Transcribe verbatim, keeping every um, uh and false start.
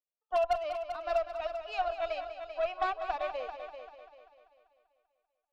சொல்வது அமரர் கல்கி அவர்களின் பொய்மான் கரடு.